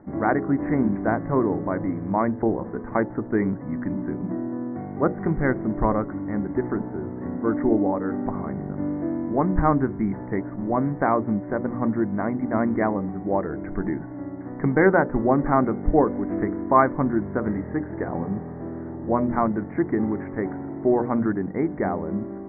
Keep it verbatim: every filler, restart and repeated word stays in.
Radically change that total by being mindful of the types of things you consume. Let's compare some products and the differences in virtual water behind them. One pound of beef takes one thousand seven hundred ninety-nine gallons of water to produce. Compare that to one pound of pork, which takes five hundred seventy-six gallons, one pound of chicken, which takes four hundred eight gallons,